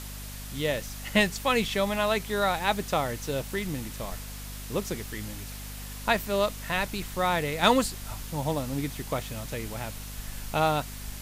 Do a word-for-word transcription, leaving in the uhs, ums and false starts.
Yes. And it's funny, Showman, I like your uh, avatar. It's a Friedman guitar. It looks like a Friedman guitar. Hi, Philip. Happy Friday. I almost... Oh, hold on. Let me get to your question. I'll tell you what happened. Uh,